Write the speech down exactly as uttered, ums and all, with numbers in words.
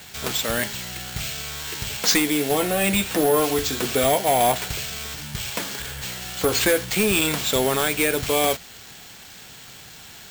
I'm sorry. C V one ninety-four, which is the bell off, for fifteen, so when I get above